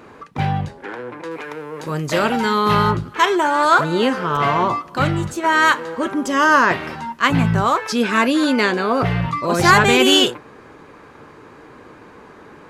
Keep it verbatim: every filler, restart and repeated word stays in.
Buongiorno. Hallo. 你好。こんにちは。Guten Tag。アイナと千春のおしゃべり。